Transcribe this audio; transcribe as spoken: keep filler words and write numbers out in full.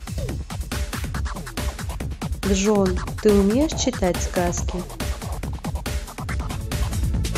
Джон, ты умеешь читать сказки?